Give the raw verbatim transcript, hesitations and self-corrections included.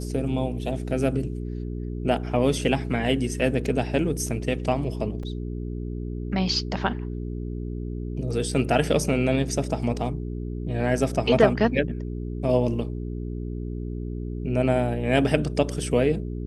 بسطرمة ومش عارف كذا بال... لا، حواوشي لحمة عادي سادة كده حلو، تستمتعي بطعمه وخلاص. ماشي اتفقنا. بس قشطة، انت عارفي اصلا ان انا نفسي افتح مطعم، يعني انا عايز افتح ايه ده مطعم بجد؟ بجد. اه والله، ان انا يعني انا بحب الطبخ شوية.